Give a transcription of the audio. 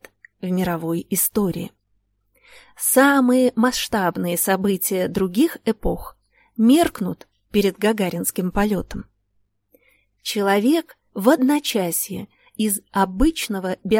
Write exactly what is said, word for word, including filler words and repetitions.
в мировой истории. Самые масштабные события других эпох меркнут перед гагаринским полетом. Человек в одночасье из обычного биологического